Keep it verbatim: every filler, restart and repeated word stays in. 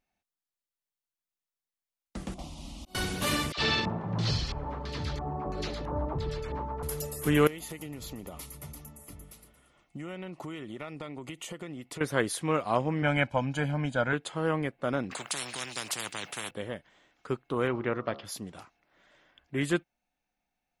브이오에이 세계뉴스입니다. 유엔은 구일 이란 당국이 최근 이틀 사이 이십구 명의 범죄 혐의자를 처형했다는 국제인권단체의 발표에 대해 극도의 우려를 밝혔습니다. 리즈